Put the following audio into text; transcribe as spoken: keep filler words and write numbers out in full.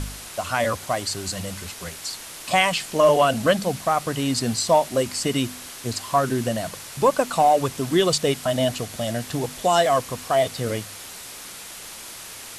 the higher prices and interest rates. Cash flow on rental properties in Salt Lake City is harder than ever. Book a call with the Real Estate Financial Planner to apply our proprietary